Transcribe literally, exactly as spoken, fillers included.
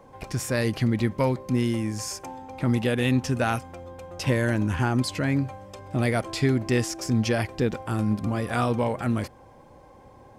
to say, can we do both knees? Can we get into that tear in the hamstring? And I got two discs injected, and my elbow and my